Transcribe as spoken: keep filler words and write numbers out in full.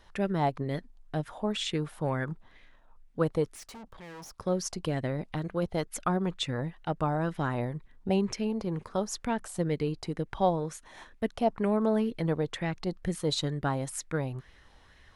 electromagnet of horseshoe form, with its two poles close together and with its armature, a bar of iron, maintained in close proximity to the poles, but kept normally in a retracted position by a spring.